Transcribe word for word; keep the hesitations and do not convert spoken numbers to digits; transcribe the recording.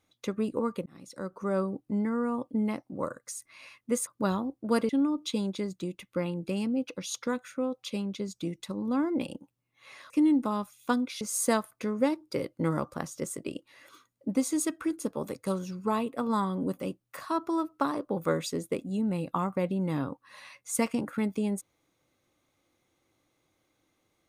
to reorganize or grow neural networks. This, well, what additional changes due to brain damage or structural changes due to learning? It can involve function self-directed neuroplasticity. This is a principle that goes right along with a couple of Bible verses that you may already know. Second Corinthians